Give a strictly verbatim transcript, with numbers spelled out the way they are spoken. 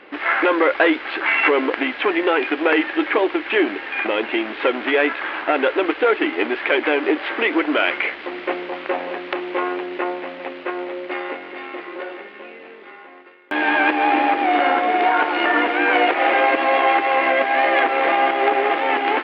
Number eight from the twenty-ninth of May to the twelfth of June, nineteen seventy-eight. And at number thirty in this countdown, it's Fleetwood Mac.